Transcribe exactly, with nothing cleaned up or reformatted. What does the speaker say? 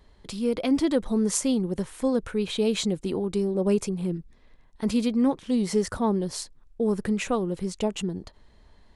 He had entered upon the scene with a full appreciation of the ordeal awaiting him, and he did not lose his calmness or the control of his judgment.